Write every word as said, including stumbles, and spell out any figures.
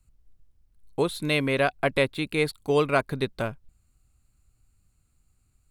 ਉਸ ਨੇ ਮੇਰਾ ਅਟੈਚੀਕੇਸ ਕੋਲ ਰੱਖ ਦਿੱਤਾ.